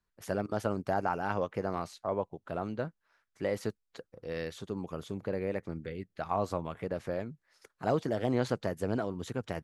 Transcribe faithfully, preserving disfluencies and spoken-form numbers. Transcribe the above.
سلام مثلا وانت قاعد على قهوه كده مع اصحابك والكلام ده، تلاقي صوت آه، صوت ام كلثوم كده جاي لك من بعيد، عظمه كده، فاهم؟ حلاوه الاغاني اصلا بتاعت زمان او الموسيقى بتاعت